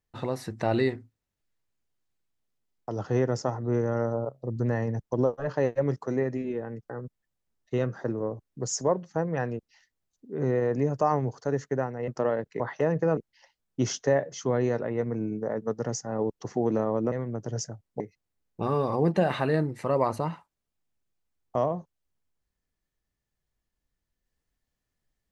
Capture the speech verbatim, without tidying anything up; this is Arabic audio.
خلاص في التعليم. على خير يا صاحبي، يا ربنا يعينك. والله يا أخي أيام الكلية دي يعني فاهم، أيام حلوة بس برضه فاهم يعني. آه، ليها طعم مختلف كده عن أيام. أنت رأيك إيه؟ وأحيانا كده يشتاق شوية لأيام المدرسة والطفولة ولا أيام المدرسة. اه، هو انت حاليا في رابعة صح؟ آه.